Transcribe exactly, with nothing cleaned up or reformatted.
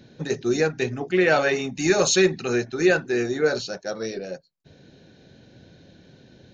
de estudiantes nuclea veintidós centros de estudiantes de diversas carreras.